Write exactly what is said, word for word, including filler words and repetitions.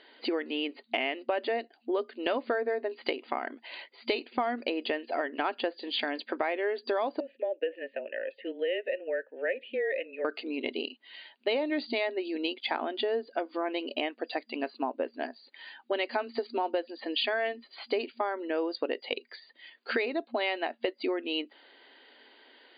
to your needs and budget, look no further than State Farm. State Farm agents are not just insurance providers, they're also small business owners who live and work right here in your community. They understand the unique challenges of running and protecting a small business. When it comes to small business insurance, State Farm knows what it takes. Create a plan that fits your needs.